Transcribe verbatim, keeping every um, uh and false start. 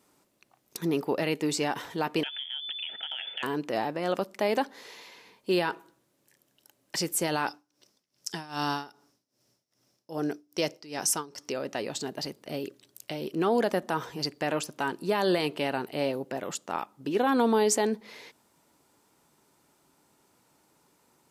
niin kuin erityisiä läpinäkyviä ja velvoitteita. Ja sitten siellä ää, on tiettyjä sanktioita, jos näitä sitten ei, ei noudateta. Ja sitten perustetaan jälleen kerran, E U perustaa viranomaisen.